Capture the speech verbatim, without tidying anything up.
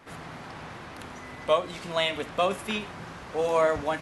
Both, you can land with both feet or one